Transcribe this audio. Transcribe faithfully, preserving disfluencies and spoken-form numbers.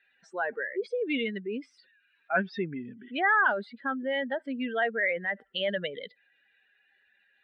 library. You see Beauty and the Beast? I've seen Beauty and the Beast. Yeah, she comes in. That's a huge library, and that's animated.